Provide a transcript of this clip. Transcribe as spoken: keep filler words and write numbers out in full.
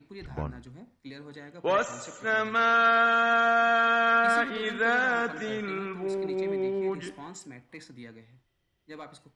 पूरी धारणा जो है क्लियर हो जाएगा। इसके नीचे में देखिए रिस्पॉन्स मैट्रिक्स दिया गया है। जब आप इसको